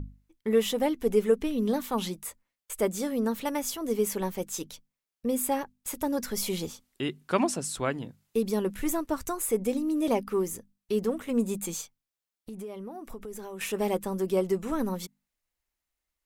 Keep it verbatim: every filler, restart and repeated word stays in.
Le cheval peut développer une lymphangite, c'est-à-dire une inflammation des vaisseaux lymphatiques. Mais ça, c'est un autre sujet. Et comment ça se soigne ? Eh bien, le plus important, c'est d'éliminer la cause, et donc l'humidité. Idéalement, on proposera au cheval atteint de gale de boue un environnement